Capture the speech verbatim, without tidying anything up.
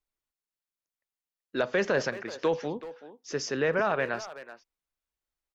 La festa de Sant Cristòfol se celebra a Benastre.